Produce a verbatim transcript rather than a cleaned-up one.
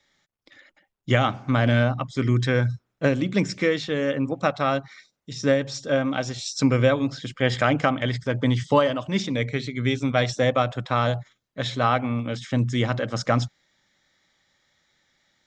Ja, meine absolute, äh, Lieblingskirche in Wuppertal. Ich selbst, ähm, als ich zum Bewerbungsgespräch reinkam, ehrlich gesagt, bin ich vorher noch nicht in der Kirche gewesen, war ich selber total erschlagen. Also, ich finde, sie hat etwas ganz